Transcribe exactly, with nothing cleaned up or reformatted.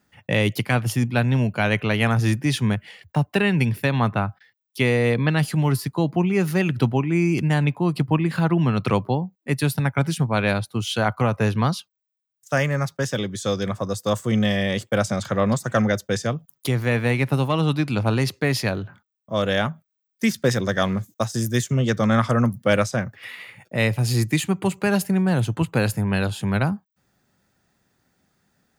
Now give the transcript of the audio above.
ε, και κάθεται στη διπλανή μου καρέκλα για να συζητήσουμε τα trending θέματα και με ένα χιουμοριστικό, πολύ ευέλικτο, πολύ νεανικό και πολύ χαρούμενο τρόπο, έτσι ώστε να κρατήσουμε παρέα στους ακροατές μας. Θα είναι ένα special επεισόδιο, να φανταστώ, αφού είναι, έχει περάσει ένας χρόνος. Θα κάνουμε κάτι special. Και βέβαια, γιατί θα το βάλω στον τίτλο, θα λέει special. Ωραία. Τι special θα κάνουμε? Θα συζητήσουμε για τον ένα χρόνο που πέρασε. Ε, θα συζητήσουμε πώς πέρασε την ημέρα σου. Πώς πέρασε την ημέρα σου σήμερα?